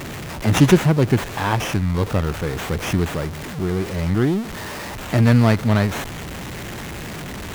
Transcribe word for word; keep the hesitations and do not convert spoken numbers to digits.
And she just had like this ashen look on her face, like she was like really angry. And then like when I